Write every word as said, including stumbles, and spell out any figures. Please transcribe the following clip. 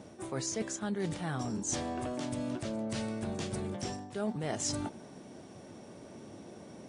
for six hundred pounds. Don't miss.